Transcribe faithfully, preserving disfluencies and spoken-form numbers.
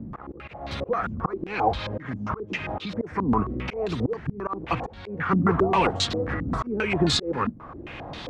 Plus, right now, you can Twitch, keep your phone, and we'll pay it off up to eight hundred dollars. See how you can save on it.